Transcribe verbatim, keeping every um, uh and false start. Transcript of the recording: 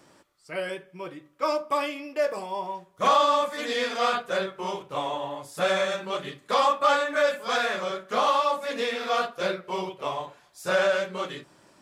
Cette maudite campagne des bancs, quand finira-t-elle pourtant? Cette maudite campagne, mes frères, quand finira-t-elle pourtant? Cette maudite